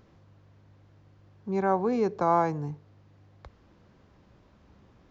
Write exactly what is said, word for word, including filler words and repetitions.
мировые тайны